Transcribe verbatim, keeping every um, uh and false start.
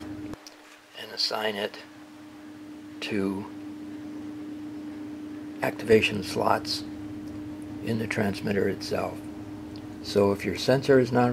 and assign it to activation slots in the transmitter itself. So if your sensor is not